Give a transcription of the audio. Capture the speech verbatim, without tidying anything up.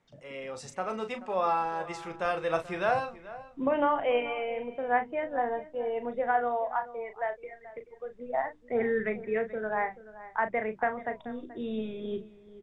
Eh, ¿os está dando tiempo a disfrutar de la ciudad? Bueno, eh, muchas gracias. La verdad es que hemos llegado hace relativamente pocos días. El veintiocho aterrizamos aquí y